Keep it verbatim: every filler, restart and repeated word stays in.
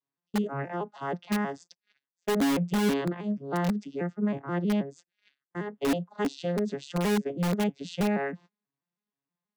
T R L Podcast. Send me a D M. I love to hear from my audience. Uh, any questions or stories that you would like to share.